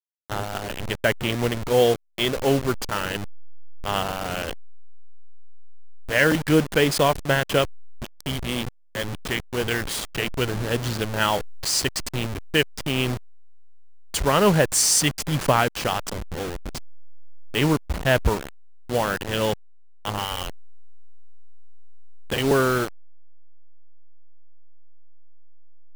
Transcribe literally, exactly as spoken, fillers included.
uh, and get that game-winning goal in overtime. Uh, very good face-off matchup for T D and Jake Withers. Jake Withers edges him out sixteen to fifteen. Toronto had sixty-five shots on goal. They were peppering Warren Hill. Uh, they were